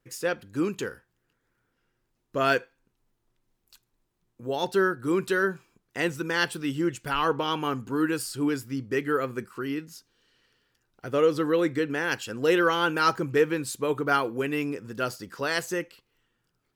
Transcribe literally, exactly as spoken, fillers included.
except Gunther. But Walter, Gunther, ends the match with a huge powerbomb on Brutus, who is the bigger of the Creeds. I thought it was a really good match. And later on, Malcolm Bivens spoke about winning the Dusty Classic.